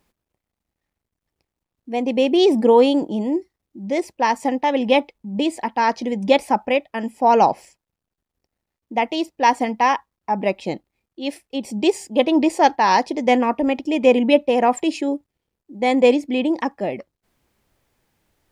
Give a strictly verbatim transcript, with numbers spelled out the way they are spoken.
When the baby is growing in, this placenta will get disattached, will get separate and fall off. That is placenta abrasion. If it's dis getting disattached, then automatically there will be a tear of tissue. Then there is bleeding occurred.